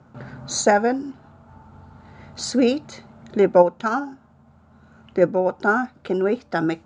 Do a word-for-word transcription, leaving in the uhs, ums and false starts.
seven. Sweet, le beau temps. Le beau temps, kinwih tamik.